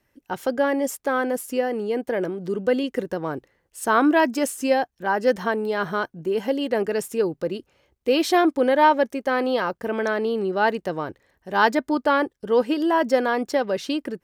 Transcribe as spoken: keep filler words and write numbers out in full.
अऴघानिस्तानस्य नियन्त्रणं दुर्बलीकृतवान्, साम्राज्यस्य राजधान्याः देहली नगरस्य उपरि तेषां पुनरावर्तितानि आक्रमणानि निवारितवान्, राजपूतान् रोहिल्ला जनान् च वशीकृत्